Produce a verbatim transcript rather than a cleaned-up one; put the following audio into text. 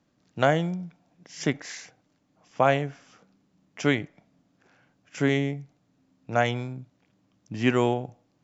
nine six five three three nine zero